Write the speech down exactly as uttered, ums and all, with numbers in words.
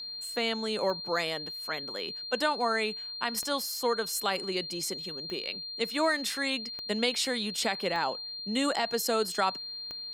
family or brand friendly. But don't worry, I'm still sort of slightly a decent human being. If you're intrigued, then make sure you check it out. New episodes drop